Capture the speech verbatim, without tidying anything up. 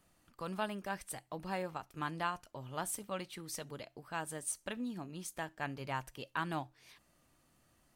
Konvalinka chce obhajovat mandát, o hlasy voličů se bude ucházet z prvního místa kandidátky ANO.